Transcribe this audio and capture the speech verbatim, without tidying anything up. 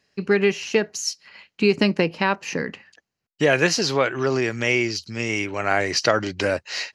British ships do you think they captured? Yeah, this is what really amazed me when I started to